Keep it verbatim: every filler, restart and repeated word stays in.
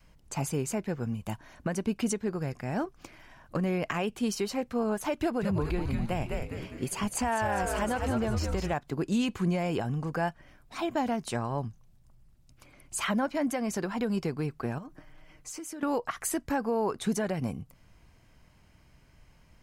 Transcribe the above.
자세히 살펴봅니다. 먼저 빅퀴즈 풀고 갈까요? 오늘 아이티 이슈 살펴, 살펴보는 목요일인데 네, 네. 이 사 차 산업혁명 시대를 앞두고 이 분야의 연구가 활발하죠. 산업 현장에서도 활용이 되고 있고요. 스스로 학습하고 조절하는